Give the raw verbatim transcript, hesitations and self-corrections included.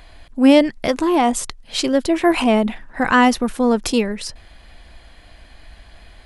When, at last, she lifted her head, her eyes were full of tears.